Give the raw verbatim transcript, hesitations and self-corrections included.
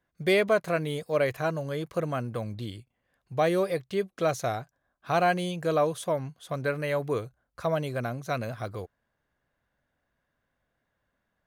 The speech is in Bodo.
बे बाथ्रानि अरायथा नङै फोरमान दं दि बाय'-एक्टिव ग्लासआ हारानि गोलाव सम सन्देरनायावबो खामानिगोनां जानो हागौ।